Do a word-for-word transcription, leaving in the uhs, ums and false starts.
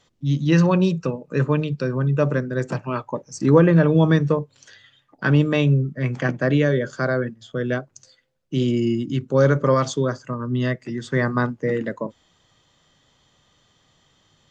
Y, y es bonito, es bonito, es bonito aprender estas nuevas cosas. Igual en algún momento a mí me en- encantaría viajar a Venezuela y, y poder probar su gastronomía, que yo soy amante de la comida.